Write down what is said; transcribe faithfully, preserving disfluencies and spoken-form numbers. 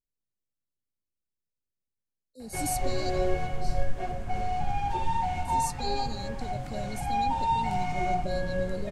Eh, si spera, si spera, anche perché onestamente qui non mi trovo bene, mi voglio